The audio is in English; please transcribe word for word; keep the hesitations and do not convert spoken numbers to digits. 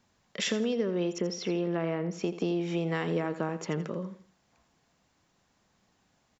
Show me the way to Sri Layan Sithi Vinayagar Temple.